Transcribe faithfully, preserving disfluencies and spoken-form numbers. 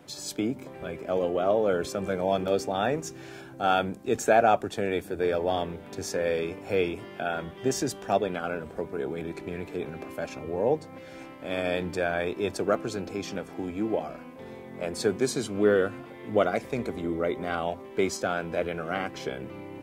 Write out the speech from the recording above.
speak, like LOL or something along those lines. Um, it's that opportunity for the alum to say, hey, um, this is probably not an appropriate way to communicate in a professional world, and uh, it's a representation of who you are. And so this is where what I think of you right now based on that interaction